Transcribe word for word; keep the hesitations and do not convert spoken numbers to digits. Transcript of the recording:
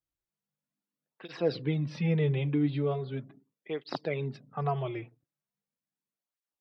This has been seen in individuals with Epstein's anomaly.